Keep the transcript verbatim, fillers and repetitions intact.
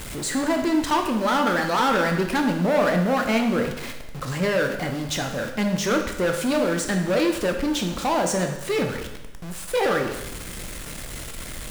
who had been talking louder and louder and becoming more and more angry, glared at each other and jerked their feelers and waved their pinching claws in a very, very